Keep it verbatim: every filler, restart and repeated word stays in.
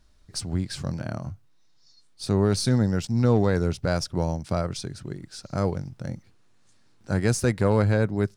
six weeks from now. So we're assuming there's no way there's basketball in five or six weeks. I wouldn't think. I guess they go ahead with